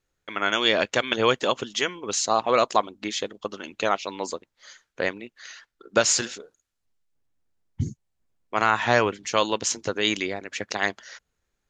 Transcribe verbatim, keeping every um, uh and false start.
انا ناوي اكمل هوايتي اه في الجيم، بس هحاول اطلع من الجيش يعني بقدر الامكان عشان نظري، فاهمني؟ بس الف... ما انا هحاول ان شاء الله، بس انت ادعي لي يعني بشكل عام.